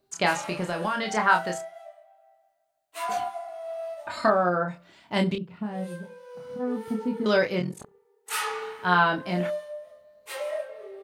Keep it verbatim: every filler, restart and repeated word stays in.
guest because I wanted to have this her and because her particular insight um, and